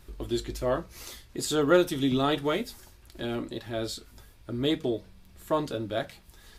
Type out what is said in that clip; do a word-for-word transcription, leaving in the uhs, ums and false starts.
of this guitar. It's uh, relatively lightweight. Um, it has a maple front and back,